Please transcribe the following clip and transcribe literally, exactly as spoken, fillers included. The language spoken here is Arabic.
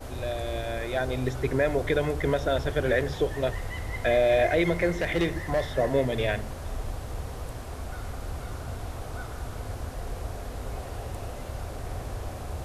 يعني الاستجمام وكده ممكن مثلا اسافر العين السخنه، آه، اي مكان ساحلي في مصر عموما يعني.